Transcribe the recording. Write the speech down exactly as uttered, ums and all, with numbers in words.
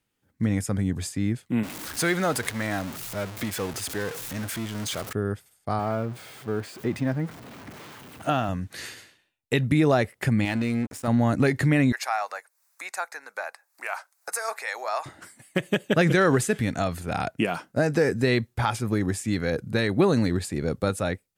meaning it's something you receive. Mm. So even though it's a command, uh, be filled with the Spirit in Ephesians chapter five, verse eighteen, I think. Um, it'd be like commanding someone, like commanding your child, like, be tucked in the bed. Yeah. That's like, okay, well, like they're a recipient of that. Yeah. They, they passively receive it. They willingly receive it, but it's like,